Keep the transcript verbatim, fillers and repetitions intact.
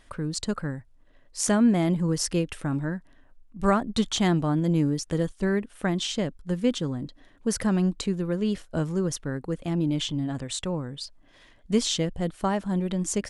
crews took her. Some men who escaped from her brought de Chambon the news that a third French ship, the Vigilant, was coming to the relief of Louisbourg with ammunition and other stores. This ship had five hundred sixty